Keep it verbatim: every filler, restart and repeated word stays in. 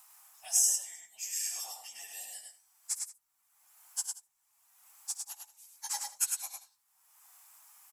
Un salut du feu rempli de veine.